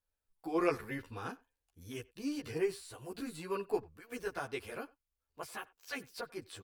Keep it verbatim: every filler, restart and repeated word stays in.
कोरल रिफमा यति धेरै समुद्री जीवनको विविधता देखेर म साँच्चै चकित छु।